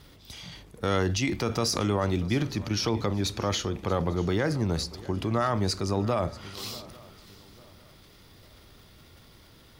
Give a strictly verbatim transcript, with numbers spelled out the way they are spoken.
Джи'та тас'алю аниль бир, ты пришел ко мне спрашивать про богобоязненность? Культу наам, я сказал да.